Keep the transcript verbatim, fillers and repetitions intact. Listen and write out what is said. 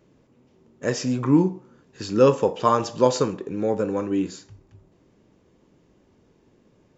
as he grew his love for plants blossomed in more than one ways